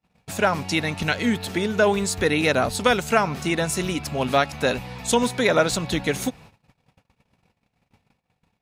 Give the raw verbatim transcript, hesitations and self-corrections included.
framtiden kunna utbilda och inspirera såväl framtidens elitmålvakter som spelare som tycker fotboll